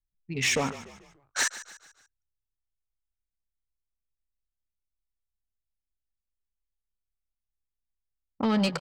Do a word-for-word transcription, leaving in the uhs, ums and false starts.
自己刷。哦，你